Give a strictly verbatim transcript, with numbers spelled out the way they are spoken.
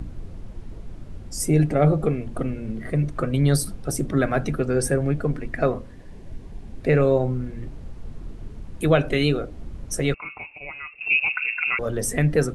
Sí, el trabajo con, con, gen- con niños así problemáticos debe ser muy complicado, pero mm, igual te digo, o sea, yo como adolescentes